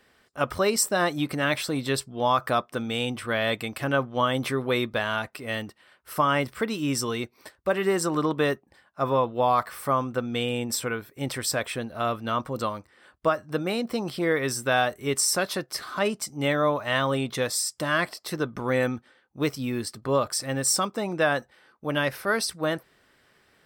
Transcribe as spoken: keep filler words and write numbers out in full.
a place that you can actually just walk up the main drag and kind of wind your way back and find pretty easily, but it is a little bit of a walk from the main sort of intersection of Nampodong. But the main thing here is that it's such a tight, narrow alley just stacked to the brim with used books. And it's something that when I first went,